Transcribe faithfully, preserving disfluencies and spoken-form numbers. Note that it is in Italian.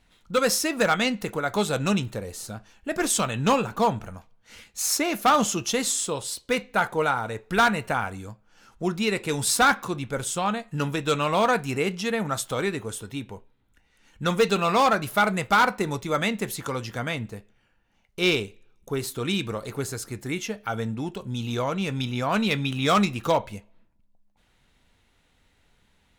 dove se veramente quella cosa non interessa, le persone non la comprano. Se fa un successo spettacolare, planetario, vuol dire che un sacco di persone non vedono l'ora di leggere una storia di questo tipo. Non vedono l'ora di farne parte emotivamente e psicologicamente. E questo libro e questa scrittrice ha venduto milioni e milioni e milioni di copie.